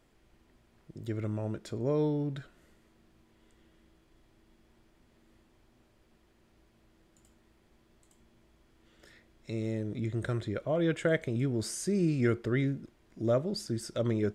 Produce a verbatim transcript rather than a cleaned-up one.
Give it a moment to load. And you can come to your audio track and you will see your three levels. I mean, your